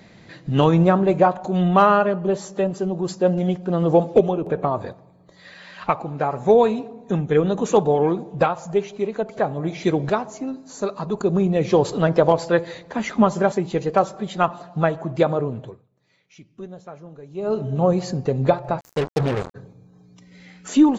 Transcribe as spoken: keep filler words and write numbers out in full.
Noi ne-am legat cu mare blestem să nu gustăm nimic până nu vom omorî pe Pavel. Acum, dar voi, împreună cu soborul, dați de știre capitanului și rugați-l să-l aducă mâine jos înaintea voastră, ca și cum ați vrea să-i cercetați pricina mai cu deamăruntul. Și până să ajungă el, noi suntem gata să-l omorâm. Fiul